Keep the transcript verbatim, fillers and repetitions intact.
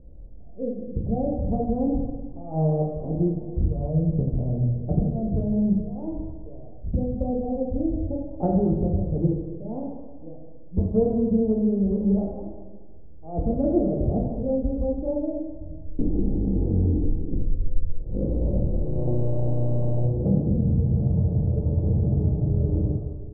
What do you do when you when you have uh, some regular stuff? You don't do like that?